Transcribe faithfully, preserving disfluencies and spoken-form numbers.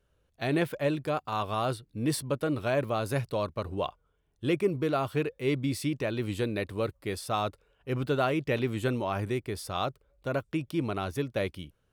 N F L کا آغاز نسبتاً غیر واضح طور پر ہوا لیکن بالآخر اے بی سی ٹیلی ویژن نیٹ ورک کے ساتھ ابتدائی ٹیلی ویژن معاہدے کے ساتھ ترقی کی منازل طے کی۔